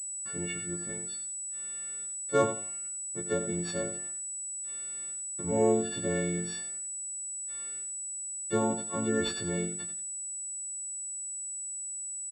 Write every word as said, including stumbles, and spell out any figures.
Don't understand.